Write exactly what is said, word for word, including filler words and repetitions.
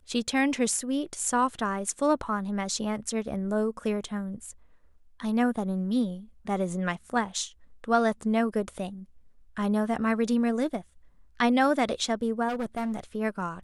She turned her sweet, soft eyes full upon him as she answered in low, clear tones, "I know that in me, that is in my flesh, dwelleth no good thing. I know that my Redeemer liveth. I know that it shall be well with them that fear God,